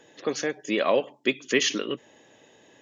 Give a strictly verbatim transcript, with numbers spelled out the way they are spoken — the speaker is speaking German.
Konzept, siehe auch Big Fish, Little